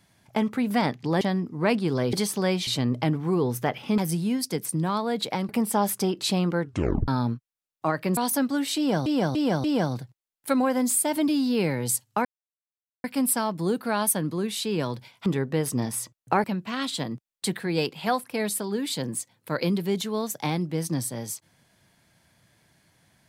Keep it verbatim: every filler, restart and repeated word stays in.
and prevent legislation, regulation, and rules that has used its knowledge and Arkansas State Chamber, um, Arkansas and Blue Shield, Shield, Shield. For more than seventy years, Arkansas Blue Cross and Blue Shield under business our compassion to create healthcare solutions for individuals and businesses.